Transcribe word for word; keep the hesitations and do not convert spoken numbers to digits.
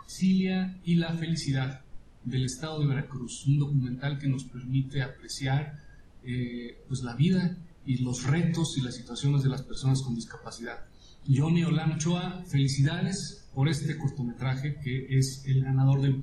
Cilia y la felicidad del estado de Veracruz, un documental que nos permite apreciar eh, pues la vida y los retos y las situaciones de las personas con discapacidad. Johnny Olam Ochoa, felicidades por este cortometraje que es el ganador del